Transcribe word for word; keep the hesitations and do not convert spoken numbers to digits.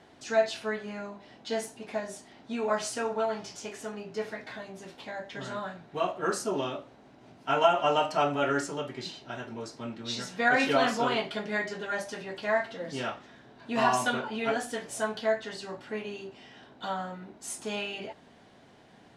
stretch for you just because you are so willing to take so many different kinds of characters right. on. Well, Ursula, I love, I love talking about Ursula because she, I had the most fun doing She's her. She's very she flamboyant also, compared to the rest of your characters. Yeah. You have um, some, you I, listed some characters who are pretty um, staid.